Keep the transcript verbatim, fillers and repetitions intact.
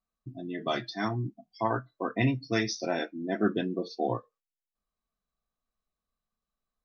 a nearby town, a park, or any place that I have never been before.